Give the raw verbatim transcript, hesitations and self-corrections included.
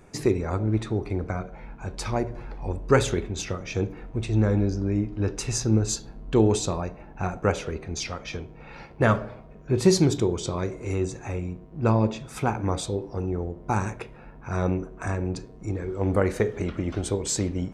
In this video I'm going to be talking about a type of breast reconstruction which is known as the latissimus dorsi uh, breast reconstruction. Now, latissimus dorsi is a large flat muscle on your back, um, and you know, on very fit people you can sort of see the